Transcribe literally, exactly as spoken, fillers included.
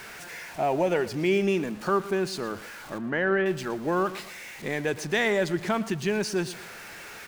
uh, whether it's meaning and purpose or, or marriage or work. And uh, today, as we come to Genesis